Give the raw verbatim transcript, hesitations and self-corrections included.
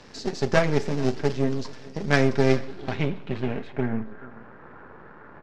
It's a daily thing with pigeons. It may be a heat gives you that spoon.